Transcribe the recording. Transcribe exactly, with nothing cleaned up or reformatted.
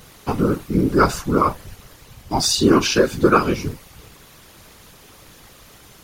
Abe Mngafula, ancien chef de la région.